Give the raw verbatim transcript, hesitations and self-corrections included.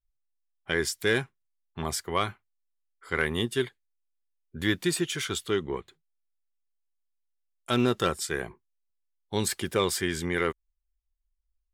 АСТ, Москва, Хранитель, две тысячи шестой год. Аннотация. Он скитался из мира